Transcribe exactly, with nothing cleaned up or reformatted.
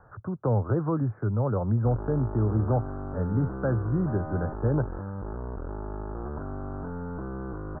tout en révolutionnant leur mise en scène, théorisant l'espace vide de la scène.